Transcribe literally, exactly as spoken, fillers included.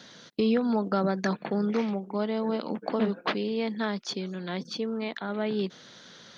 Iyo umugabo adakunda umugore we uko bikwiye nta kintu na kimwe aba yitayeho